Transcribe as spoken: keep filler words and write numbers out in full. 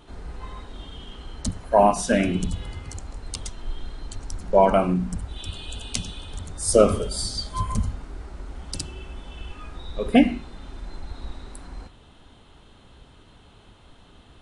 crossing bottom surface. Okay.